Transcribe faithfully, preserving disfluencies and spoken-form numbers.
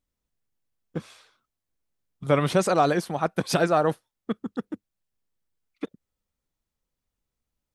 ده انا مش هسأل على اسمه حتى، مش عايز اعرفه.